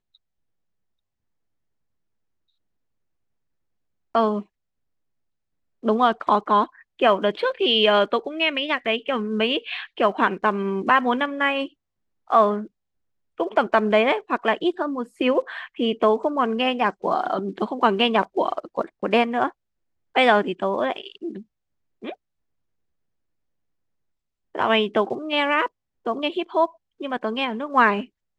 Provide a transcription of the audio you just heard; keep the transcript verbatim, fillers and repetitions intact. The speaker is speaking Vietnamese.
Ừ. Đúng rồi, có có. Kiểu đợt trước thì ờ, tôi cũng nghe mấy nhạc đấy, kiểu mấy kiểu khoảng tầm ba bốn năm nay. Ờ cũng tầm tầm đấy đấy, hoặc là ít hơn một xíu, thì tớ không còn nghe nhạc của tớ không còn nghe nhạc của của của Đen nữa. Bây giờ thì tớ lại ừ, dạo này tớ cũng nghe rap, tớ cũng nghe hip hop, nhưng mà tớ nghe ở nước ngoài.